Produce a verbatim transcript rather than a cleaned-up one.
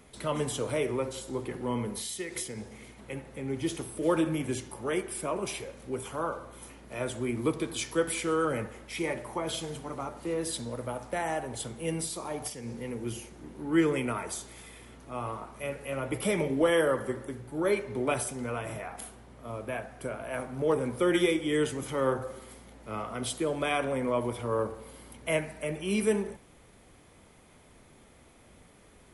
coming, so hey, let's look at Romans six, and, and, and it just afforded me this great fellowship with her as we looked at the scripture, and she had questions, what about this, and what about that, and some insights, and, and it was really nice. Uh, and, and I became aware of the, the great blessing that I have, uh, that uh, more than thirty-eight years with her, uh, I'm still madly in love with her, and, and even